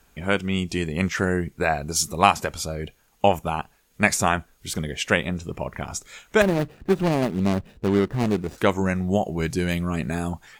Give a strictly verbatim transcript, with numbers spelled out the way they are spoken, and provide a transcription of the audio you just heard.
You heard me do the intro there. This is the last episode of that. Next time, we're just going to go straight into the podcast. But anyway, just want to let you know that we were kind of discovering what we're doing right now.